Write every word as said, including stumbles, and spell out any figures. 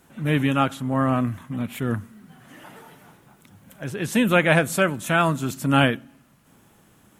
maybe an oxymoron, I'm not sure. It seems like I have several challenges tonight.